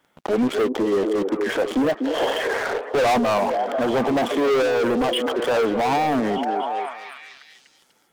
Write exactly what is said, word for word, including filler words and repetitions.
Pour nous, ça a été, ça a été plus facile. Voilà, ben, ils ont commencé le match très sérieusement. Et